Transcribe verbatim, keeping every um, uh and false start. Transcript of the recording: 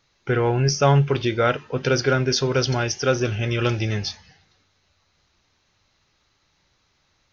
Pero aún estaban por llegar otras grandes obras maestras del genio londinense.